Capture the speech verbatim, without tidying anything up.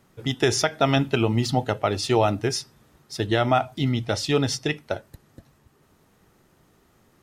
repite exactamente lo mismo que apareció antes, se llama imitación estricta.